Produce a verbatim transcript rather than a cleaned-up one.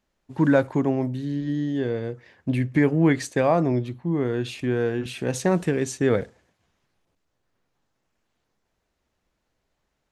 beaucoup de la Colombie, euh, du Pérou, et cetera. Donc du coup, euh, je suis, euh, je suis assez intéressé, ouais.